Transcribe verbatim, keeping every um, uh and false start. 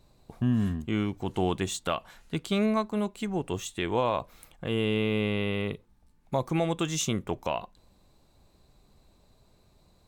ということでした。で、金額の規模としては、えーまあ、熊本地震とか